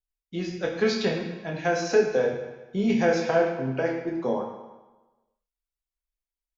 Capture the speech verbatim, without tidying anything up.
is a Christian and has said that he has had contact with God.